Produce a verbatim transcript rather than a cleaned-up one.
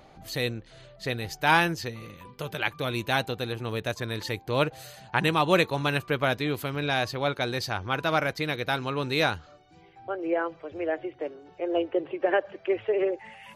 se'n, se'n estan, se, tota l'actualitat, totes les novetats en el sector. Anem a veure com van els preparatius, ho fem en la seva alcaldessa. Marta Barrachina, què tal? Molt bon dia. Bon dia. Pues mira, sí estem en la intensitat que se,